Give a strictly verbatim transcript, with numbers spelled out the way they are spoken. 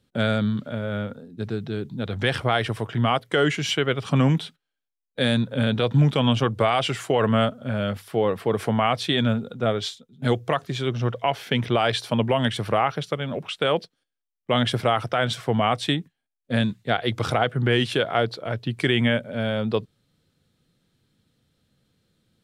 Um, uh, de, de, de, de wegwijzer voor klimaatkeuzes uh, werd het genoemd. En uh, dat moet dan een soort basis vormen uh, voor, voor de formatie. En uh, daar is heel praktisch ook een soort afvinklijst van de belangrijkste vragen is daarin opgesteld. De belangrijkste vragen tijdens de formatie. En ja, ik begrijp een beetje uit, uit die kringen uh, dat